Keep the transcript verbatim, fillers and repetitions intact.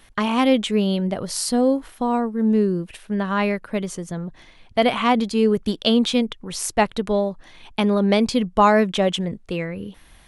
I had a dream that was so far removed from the higher criticism that it had to do with the ancient, respectable, and lamented bar of judgment theory.